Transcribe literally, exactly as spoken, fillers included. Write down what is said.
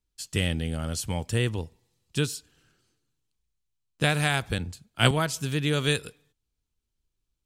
standing on a small table. Just, that happened. I watched the video of it